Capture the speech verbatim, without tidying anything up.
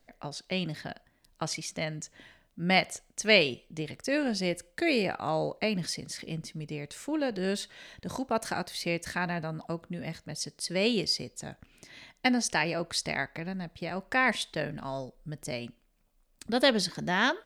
als enige assistent met twee directeuren zit, kun je je al enigszins geïntimideerd voelen. Dus de groep had geadviseerd, ga daar dan ook nu echt met z'n tweeën zitten. En dan sta je ook sterker, dan heb je elkaar steun al meteen. Dat hebben ze gedaan.